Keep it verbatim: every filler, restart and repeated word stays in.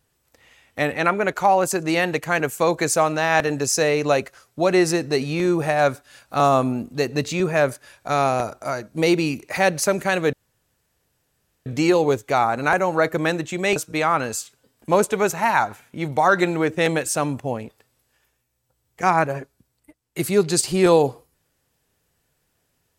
And, and I'm going to call us at the end to kind of focus on that and to say, like, what is it that you have, um, that, that you have uh, uh, maybe had some kind of a deal with God. And I don't recommend that you make, let's be honest. Most of us have. You've bargained with Him at some point. God, if you'll just heal